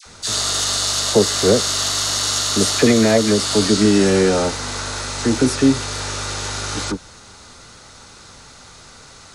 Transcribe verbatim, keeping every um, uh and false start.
close to it. The spinning magnets will give me a uh, frequency.